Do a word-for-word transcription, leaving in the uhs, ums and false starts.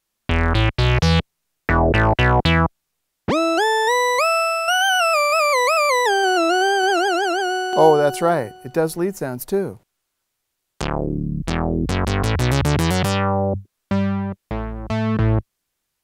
Oh, that's right. It does lead sounds too.